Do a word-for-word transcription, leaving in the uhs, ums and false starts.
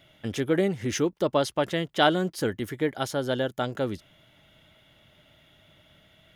तांचेकडेन हिशोब तपासपाचें चालंत सर्टिफिकेट आसा जाल्यार तांकां विचार.